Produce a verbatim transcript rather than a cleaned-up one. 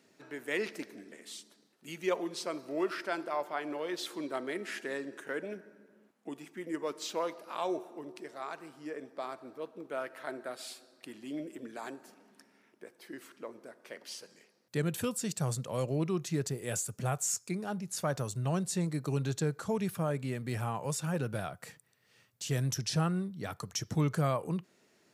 bewältigen lässt, wie wir unseren Wohlstand auf ein neues Fundament stellen können. Und ich bin überzeugt, auch und gerade hier in Baden-Württemberg kann das gelingen im Land der Tüftler und der Käpsele. Der mit vierzigtausend Euro dotierte erste Platz ging an die zweitausendneunzehn gegründete Codify GmbH aus Heidelberg. Tien Tu Chan, Jakob Czepulka und